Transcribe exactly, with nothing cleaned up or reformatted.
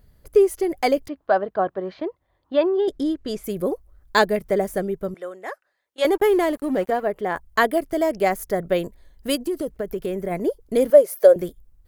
North eastern electric power corporation ఎన్ఈఈపీసీఓ, Agartala సమీపంలో ఉన్న ఎనభై నాలుగు మెగావాట్ల అగర్తల గ్యాస్ టర్బైన్ విద్యుదుత్పత్తి కేంద్రాన్ని నిర్వహిస్తోంది.